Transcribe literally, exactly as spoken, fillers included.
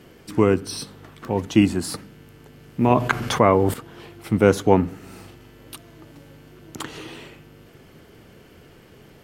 Words of Jesus. Mark twelve from verse one.